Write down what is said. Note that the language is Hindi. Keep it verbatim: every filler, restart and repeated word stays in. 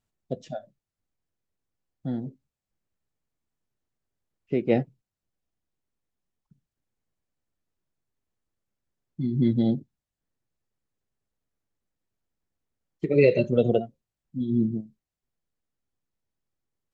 अच्छा। हम्म। ठीक है। हम्म हम्म हम्म। चिपक जाता है थोड़ा थोड़ा। हम्म हम्म हम्म।